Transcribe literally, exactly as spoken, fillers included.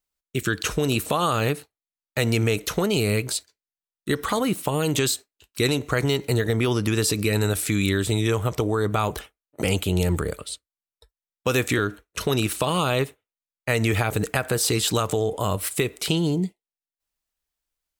If you're twenty-five and you make twenty eggs, you're probably fine just getting pregnant, and you're going to be able to do this again in a few years, and you don't have to worry about banking embryos. But if you're twenty-five and you have an F S H level of fifteen,